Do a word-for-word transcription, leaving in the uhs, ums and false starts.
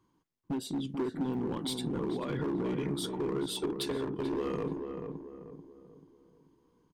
Missus Brickman wants to know why her rating score is so terribly low.